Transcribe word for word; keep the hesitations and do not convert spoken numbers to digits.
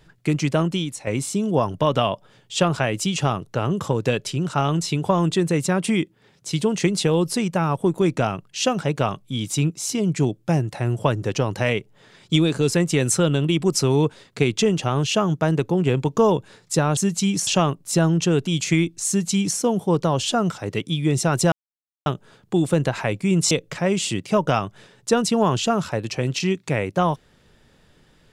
根据当地财新网报道，上海机场港口的停航情况正在加剧，其中全球最大货柜港上海港已经陷入半瘫痪的状态。因为核酸检测能力不足，可以正常上班的工人不够，加司机上江浙地区司机送货到上海的意愿下降，部分的海运业开始跳港，将前往上海的船只改道